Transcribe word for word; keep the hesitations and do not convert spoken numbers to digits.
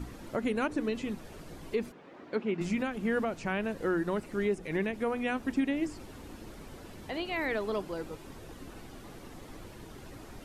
Okay, not to mention, if... Okay, did you not hear about China or North Korea's internet going down for two days? I think I heard a little blurb of